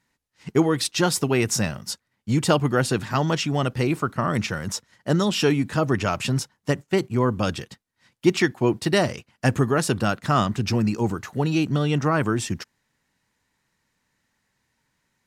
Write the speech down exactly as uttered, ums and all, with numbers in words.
It works just the way it sounds. You tell Progressive how much you want to pay for car insurance, and they'll show you coverage options that fit your budget. Get your quote today at Progressive dot com to join the over twenty-eight million drivers who...